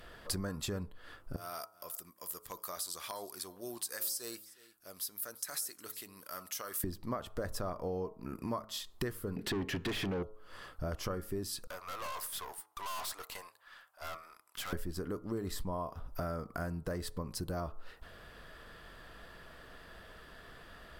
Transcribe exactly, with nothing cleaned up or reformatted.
to mention uh, of the of the podcast as a whole is Awards F C. Um, some fantastic looking um, trophies, much better or much different to traditional uh, trophies. Um, a lot of sort of glass looking um, trophies that look really smart, uh, and they sponsored our